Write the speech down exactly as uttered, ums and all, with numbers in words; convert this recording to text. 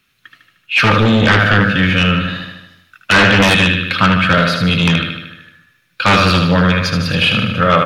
Shortly after infusion, iodinated contrast medium causes a warming sensation throughout